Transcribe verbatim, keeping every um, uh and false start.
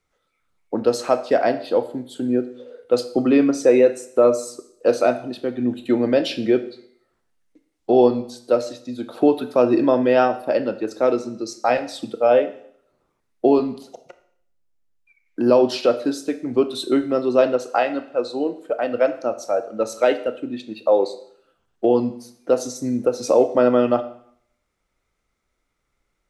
Und das hat ja eigentlich auch funktioniert. Das Problem ist ja jetzt, dass es einfach nicht mehr genug junge Menschen gibt und dass sich diese Quote quasi immer mehr verändert. Jetzt gerade sind es eins zu drei und laut Statistiken wird es irgendwann so sein, dass eine Person für einen Rentner zahlt und das reicht natürlich nicht aus. Und das ist, ein, das ist auch meiner Meinung nach